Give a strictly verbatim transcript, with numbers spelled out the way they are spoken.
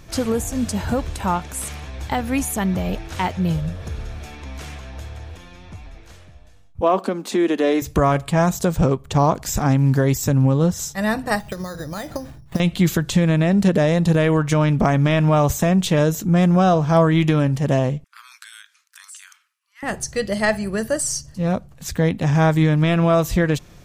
to listen to Hope Talks every Sunday at noon. Welcome to today's broadcast of Hope Talks. I'm Grayson Willis. And I'm Pastor Margaret Michael. Thank you for tuning in today. And today we're joined by Manuel Sanchez. Manuel, how are you doing today? I'm good. Thank you. Yeah, it's good to have you with us. Yep, it's great to have you. And Manuel's here to